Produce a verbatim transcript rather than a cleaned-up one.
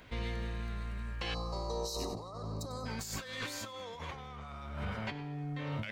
She worked and saved so hard.